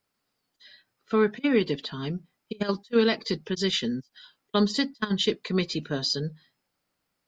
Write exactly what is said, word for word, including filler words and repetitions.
For a period of time, he held two elected positions: Plumstead Township Committee Person.